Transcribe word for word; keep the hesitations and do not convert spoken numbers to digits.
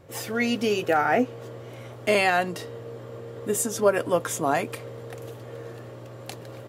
three D die, and this is what it looks like.